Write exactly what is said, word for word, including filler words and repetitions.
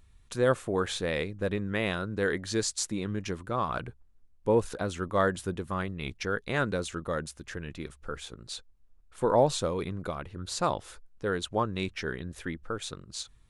therefore say that in man there exists the image of God, both as regards the divine nature and as regards the Trinity of persons. For also in God himself there is one nature in three persons.